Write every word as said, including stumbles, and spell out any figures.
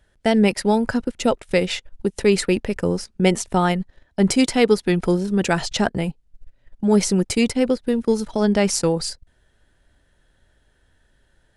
Then mix one cup of chopped fish with three sweet pickles, minced fine, and two tablespoonfuls of madras chutney. Moisten with two tablespoonfuls of hollandaise sauce.